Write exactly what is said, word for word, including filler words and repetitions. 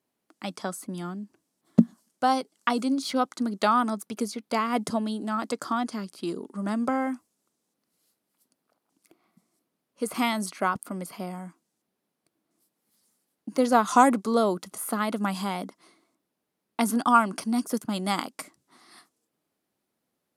I tell Simeon. But I didn't show up to McDonald's because your dad told me not to contact you, remember? His hands drop from his hair. There's a hard blow to the side of my head as an arm connects with my neck.